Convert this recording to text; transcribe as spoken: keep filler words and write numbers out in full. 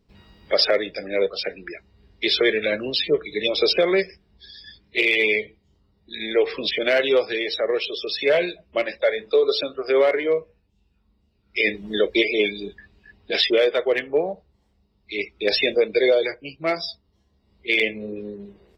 pasar y terminar de pasar el invierno. Eso era el anuncio que queríamos hacerle. Eh, los funcionarios de desarrollo social van a estar en todos los centros de barrio, en lo que es el, la ciudad de Tacuarembó, este, haciendo entrega de las mismas, en